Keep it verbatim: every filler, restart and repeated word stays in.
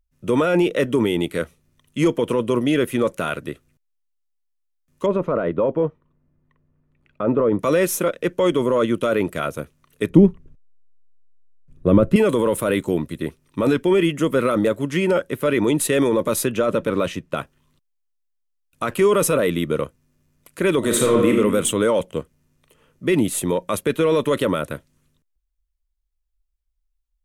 Domani è domenica. Io potrò dormire fino a tardi. Cosa farai dopo? Andrò in palestra e poi dovrò aiutare in casa. E tu? La mattina dovrò fare i compiti, ma nel pomeriggio verrà mia cugina e faremo insieme una passeggiata per la città. A che ora sarai libero? Credo che sarò libero verso le otto. Benissimo, aspetterò la tua chiamata.